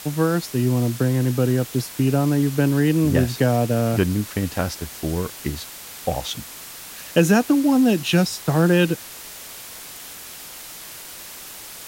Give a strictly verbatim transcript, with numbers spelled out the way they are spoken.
verse that you want to bring anybody up to speed on that you've been reading? Yes. We've got uh, the new Fantastic Four is awesome. Is that the one that just started?